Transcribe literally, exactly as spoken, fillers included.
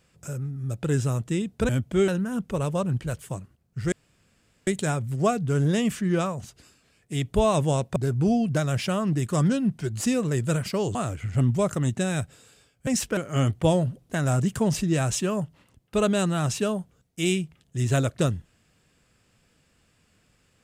euh, me présenter un peu pour avoir une plateforme. Je veux être la voix de l'influence et pas avoir debout dans la Chambre des communes pour dire les vraies choses. Moi, je, je me vois comme étant un pont dans la réconciliation, Première Nation et les Allochtones.